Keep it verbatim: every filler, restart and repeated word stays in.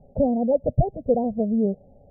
Can I break the purpose it off of you?